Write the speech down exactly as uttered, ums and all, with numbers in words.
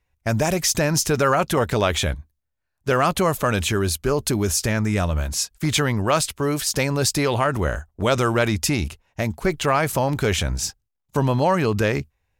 And that extends to their outdoor collection. Their outdoor furniture is built to withstand the elements, featuring rust-proof stainless steel hardware, weather-ready teak, and quick-dry foam cushions. For Memorial Day,